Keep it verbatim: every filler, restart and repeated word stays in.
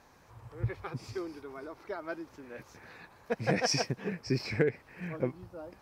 We've had two hundred away, I forget I'm headed to this. Yes, this is true. What did you say?